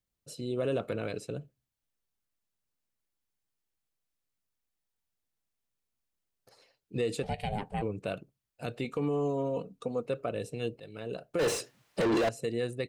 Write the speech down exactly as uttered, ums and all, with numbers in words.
Sí, vale la pena vérsela. De hecho, te quería preguntar, ¿a ti cómo, cómo te parece en el tema de la, pues, en las series de